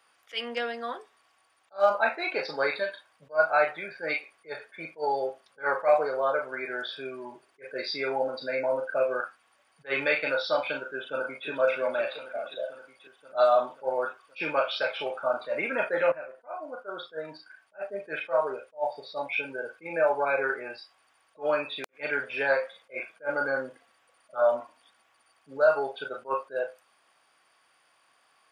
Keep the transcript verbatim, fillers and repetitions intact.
thing going on? Um, I think it's latent, but I do think if people, there are probably a lot of readers who, if they see a woman's name on the cover, they make an assumption that there's going to be too much romantic content um, or too much sexual content. Even if they don't have a problem with those things, I think there's probably a false assumption that a female writer is going to interject a feminine um, level to the book that